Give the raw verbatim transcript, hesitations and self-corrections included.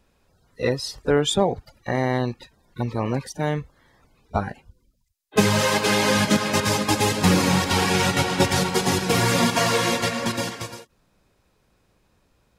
is the result. And until next time, bye.